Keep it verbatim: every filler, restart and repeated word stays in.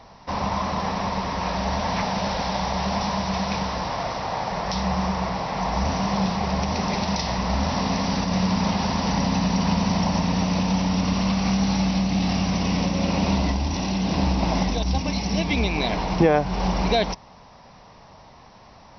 Yo, somebody's living in there. Yeah. You got